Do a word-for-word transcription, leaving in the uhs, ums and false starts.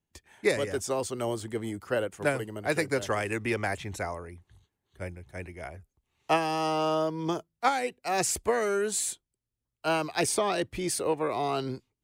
Yeah, but yeah. it's also no one's giving you credit for no, putting him in a I think that's package. Right. It would be a matching salary kind of kind of guy. Um. All right. Uh, Spurs. Um. I saw a piece over on